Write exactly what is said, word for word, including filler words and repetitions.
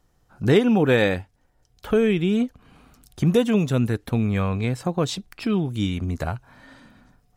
내일 모레 토요일이 김대중 전 대통령의 서거 십 주기입니다.